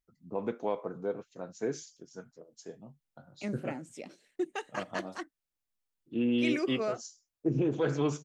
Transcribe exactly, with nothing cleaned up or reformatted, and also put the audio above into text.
¿Dónde puedo aprender francés? Pues en Francia, ¿no? Ajá. En Francia. Ajá. Y, ¡qué lujo! Y pues, y pues bus,